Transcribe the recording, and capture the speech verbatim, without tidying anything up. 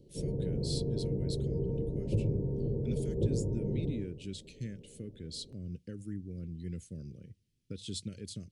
focus is always called into question. And the fact is the media just can't focus on everyone uniformly. That's just not, it's not